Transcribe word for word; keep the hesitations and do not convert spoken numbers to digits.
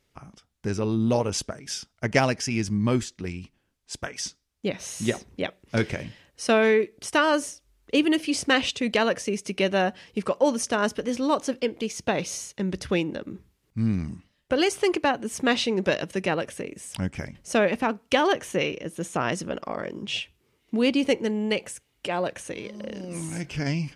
that. There's a lot of space. A galaxy is mostly space. Yes. Yeah. Yep. Okay. So stars, even if you smash two galaxies together, you've got all the stars, but there's lots of empty space in between them. Hmm. But let's think about the smashing bit of the galaxies. Okay. So if our galaxy is the size of an orange, where do you think the next galaxy is? Oh, okay.